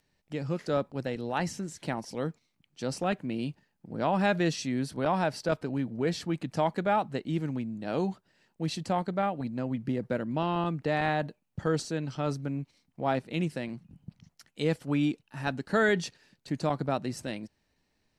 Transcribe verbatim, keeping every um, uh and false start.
get hooked up with a licensed counselor, just like me. We all have issues. We all have stuff that we wish we could talk about, that even we know we should talk about. We know we'd be a better mom, dad, person, husband, wife, anything, if we have the courage to talk about these things.